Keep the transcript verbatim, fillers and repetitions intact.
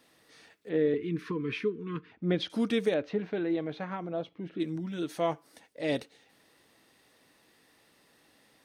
øh, informationer. Men skulle det være tilfældet, jamen så har man også pludselig en mulighed for, at